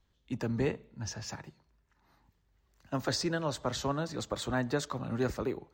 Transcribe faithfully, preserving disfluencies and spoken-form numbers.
i també necessari. Em fascinen les persones i els personatges com la Núria Feliu,